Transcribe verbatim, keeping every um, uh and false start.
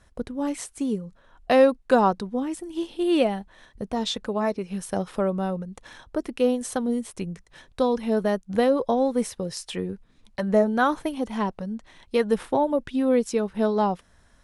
But why steal? Oh God, why isn't he here? Natasha quieted herself for a moment, but again some instinct told her that though all this was true, and though nothing had happened, yet the former purity of her love